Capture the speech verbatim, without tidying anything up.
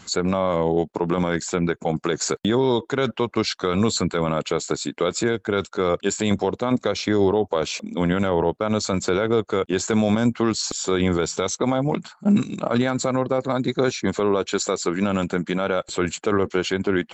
semna o problemă extrem de complexă. Eu cred totuși că nu suntem în această situație. Cred că este important ca și Europa și Uniunea Europeană să înțeleagă că este momentul să investească mai mult în Alianța Nord-Atlantică și în felul acesta să vină în întâmpinarea solicitărilor președintelui